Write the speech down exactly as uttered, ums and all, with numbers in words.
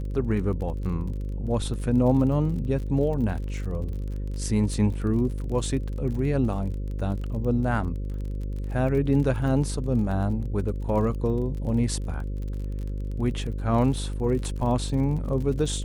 the river bottom was a phenomenon yet more natural, since in truth was it a real light, that of a lamp, carried in the hands of a man with a coracle on his back, which accounts for its passing over the